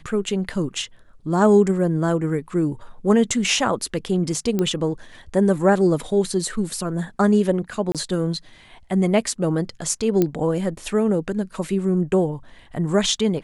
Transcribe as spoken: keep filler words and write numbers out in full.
approaching coach. Louder and louder it grew. One or two shouts became distinguishable, then the rattle of horses' hoofs on the uneven cobblestones, and the next moment a stable boy had thrown open the coffee-room door and rushed in